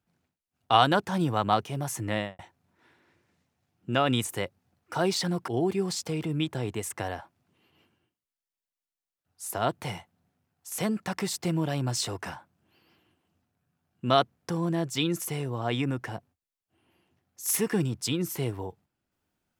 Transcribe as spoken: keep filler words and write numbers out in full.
あなたには負けますね。何せ会社の横領しているみたいですから。さて、選択してもらいましょうか。まっとうな人生を歩むか、すぐに人生を